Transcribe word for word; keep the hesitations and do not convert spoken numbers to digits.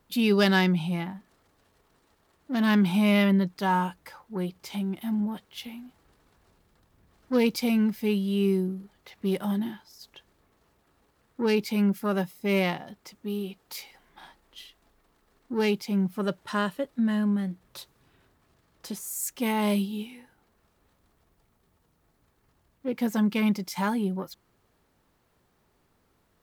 you when I'm here. When I'm here in the dark, waiting and watching. Waiting for you to be honest. Waiting for the fear to be too much. Waiting for the perfect moment to scare you. Because I'm going to tell you what's